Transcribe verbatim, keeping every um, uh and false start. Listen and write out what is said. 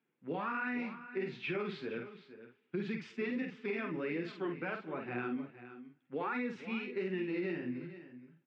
Why is Joseph, whose extended family is from Bethlehem, why is he in an inn